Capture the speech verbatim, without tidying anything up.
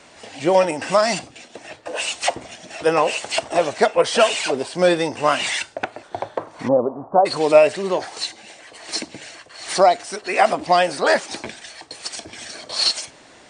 joining plane. Then I'll have a couple of shots with a smoothing plane. Now we can take all those little fracks that the other plane's left